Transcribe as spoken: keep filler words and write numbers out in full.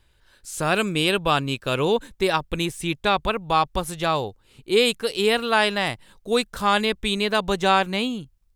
Sir, मेह्‌रबानी करो ते अपनी सीटा पर बापस जाओ। एह् इक एयरलाइन ऐ, कोई खाने-पीने दा बजार नेईं!